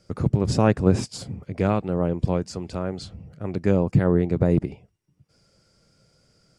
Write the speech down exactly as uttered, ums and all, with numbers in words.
A couple of cyclists, a gardener I employed sometimes, and a girl carrying a baby.